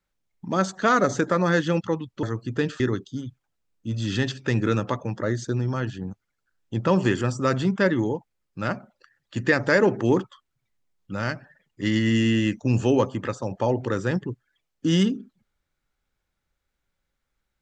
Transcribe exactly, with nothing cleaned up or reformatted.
Mas, cara, você tá numa região produtora, o que tem de feiro aqui e de gente que tem grana para comprar isso, você não imagina. Então, veja, uma cidade de interior, né? Que tem até aeroporto, né? E com voo aqui para São Paulo, por exemplo, e